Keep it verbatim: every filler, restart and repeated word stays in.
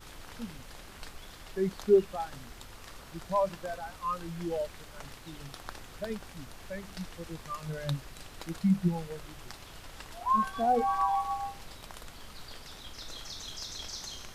They stood by me. Because of that, I honor you all tonight, too. And thank you. Thank you for this honor, and we'll keep doing what we do. That's right.